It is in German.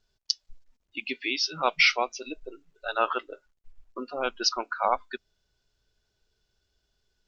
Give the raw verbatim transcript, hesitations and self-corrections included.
Die Gefäße haben schwarze Lippen mit einer Rille, unterhalb des konkav